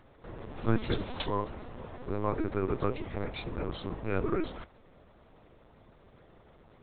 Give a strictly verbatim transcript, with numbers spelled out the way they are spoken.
Okay, well, there might be a bit of a dodgy connection there or something. Yeah, there is.